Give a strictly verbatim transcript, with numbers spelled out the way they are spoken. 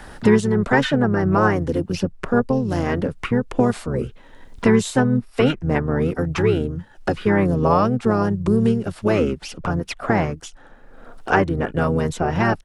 There is an impression on my mind that it was a purple land of pure porphyry. There is some faint memory or dream of hearing a long-drawn booming of waves upon its crags. I do not know whence I have